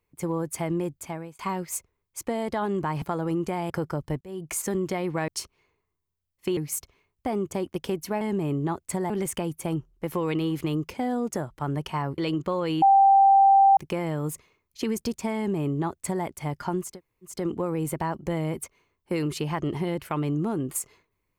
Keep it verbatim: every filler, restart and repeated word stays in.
towards her mid-terraced house, spurred on by her following day, cook up a big Sunday roast, feast, then take the kids roaming not to roller skating before an evening curled up on the couch. Boys, the girls, she was determined not to let her constant, constant worries about Bert, whom she hadn't heard from in months,